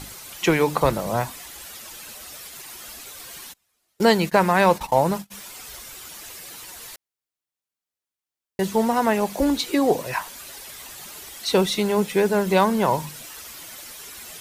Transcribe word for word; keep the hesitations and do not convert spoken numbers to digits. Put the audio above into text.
就有可能啊。那你干嘛要逃呢？野猪妈妈要攻击我呀！小犀牛觉得两鸟